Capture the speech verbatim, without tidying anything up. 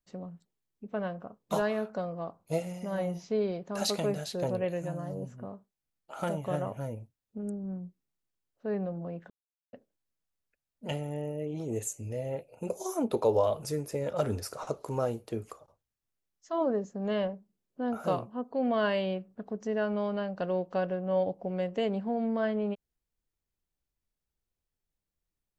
します。やっぱなんか罪悪あ、感がえないえし、タン確かにパク質確かに。取れるじゃないですうん。か。だはいはいから、はい。うん、そういうのもいいかええいいですね。ご飯とかは全然あるんですか？白米というか。そうですね。なんか、はい。白米、こちらのなんかローカルのお米で日本米に